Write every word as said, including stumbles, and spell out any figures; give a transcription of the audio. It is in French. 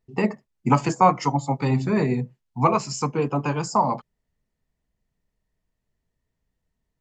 architecte. Il a fait ça durant son P F E et voilà, ça, ça peut être intéressant.